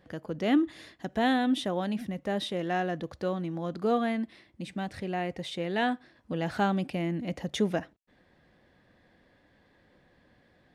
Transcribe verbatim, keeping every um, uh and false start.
הקודם. הפעם שרון הפנתה שאלה לדוקטור נמרוד גורן, נשמע תחילה את השאלה ולאחר מכן את התשובה.